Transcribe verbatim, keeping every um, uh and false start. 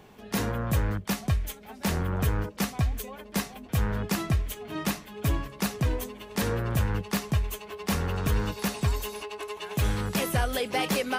As I lay back in my